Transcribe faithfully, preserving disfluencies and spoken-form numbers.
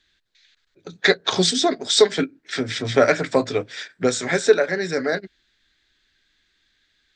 ك خصوصًا خصوصًا في ال في في في آخر فترة، بس باحس الأغاني زمان